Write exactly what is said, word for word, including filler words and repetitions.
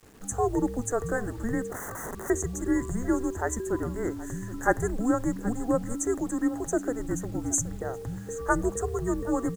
처음으로 포착한 블랙 팔십칠을 일 년 후 다시 촬영해 같은 모양의 고리와 빛의 구조를 포착하는 데 성공했습니다. 한국천문연구원의